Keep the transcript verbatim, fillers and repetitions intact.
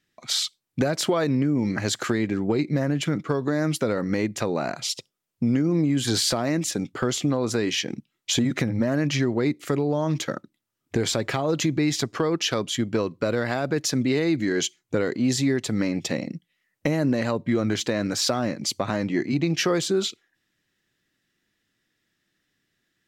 That's why Noom has created weight management programs that are made to last. Noom uses science and personalization so you can manage your weight for the long term. Their psychology-based approach helps you build better habits and behaviors that are easier to maintain. And they help you understand the science behind your eating choices